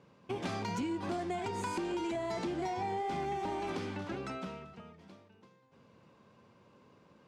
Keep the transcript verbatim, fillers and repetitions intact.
Du bonnet s'il y a du lait.